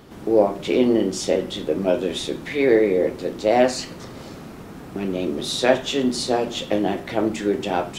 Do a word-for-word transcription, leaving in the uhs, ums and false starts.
walked in and said to the Mother Superior at the desk, "My name is such and such, and I've come to adopt